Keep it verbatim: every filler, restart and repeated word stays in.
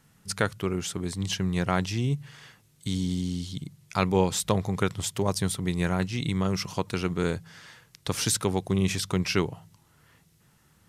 który już sobie z niczym nie radzi i albo z tą konkretną sytuacją sobie nie radzi i ma już ochotę, żeby to wszystko wokół niej się skończyło.